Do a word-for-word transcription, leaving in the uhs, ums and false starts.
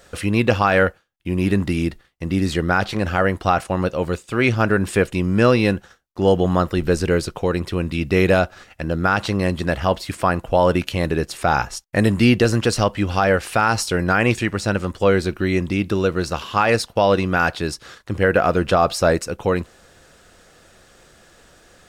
If you need to hire, you need Indeed. Indeed is your matching and hiring platform with over three hundred fifty million global monthly visitors, according to Indeed data, and a matching engine that helps you find quality candidates fast. And Indeed doesn't just help you hire faster. ninety-three percent of employers agree Indeed delivers the highest quality matches compared to other job sites, according